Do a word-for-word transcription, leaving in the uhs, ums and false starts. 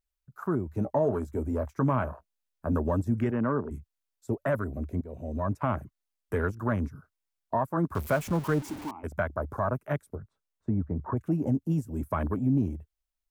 The crew can always go the extra mile, and the ones who get in early so everyone can go home on time. There's Grainger, offering professional-grade supplies backed by product experts so you can quickly and easily find what you need.